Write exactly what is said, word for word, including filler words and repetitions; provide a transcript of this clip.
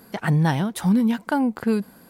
안 나요? 저는 약간 그